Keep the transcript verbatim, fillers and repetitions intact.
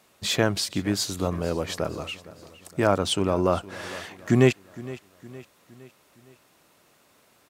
şems gibi sızlanmaya başlarlar. Ya Resulallah, güneş, güneş, güneş, güneş, güneş